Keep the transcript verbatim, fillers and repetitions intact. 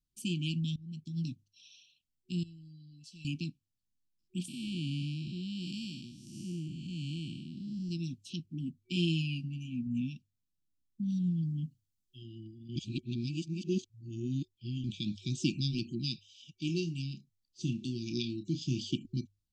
ซีเรียสมากมันต้องแบบเออใช้แบบในแบบขับรถเองอะไรอย่างเงี้ยอืมอืมอันนี้อันนี้อันนี้อืมอืมเห็นคลาสสิกมากเลยเพราะว่าไอ้เรื่องเนี้ยส่วนตัวเราก็เคยคิดมา